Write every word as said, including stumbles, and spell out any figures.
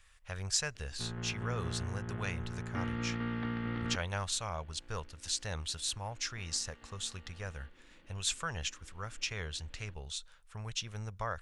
Having said this, she rose and led the way into the cottage, which I now saw was built of the stems of small trees set closely together, and was furnished with rough chairs and tables from which even the bark